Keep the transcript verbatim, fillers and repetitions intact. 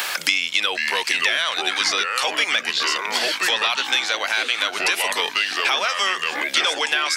be, you know, broken down, and it was a coping mechanism for a lot of things that were happening that were difficult. However, you know, we're now